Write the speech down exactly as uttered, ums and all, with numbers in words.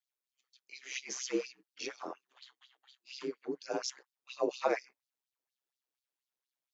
If she said jump, he would ask how high.